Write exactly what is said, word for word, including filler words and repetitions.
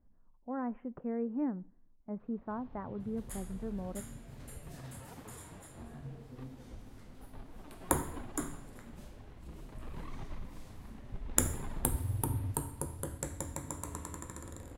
or I should carry him, as he thought that would be a pleasanter mode of